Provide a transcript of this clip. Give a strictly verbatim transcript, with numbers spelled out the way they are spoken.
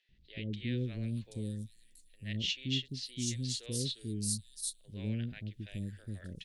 the idea of Valancourt, and that she should see him so soon alone occupying her heart.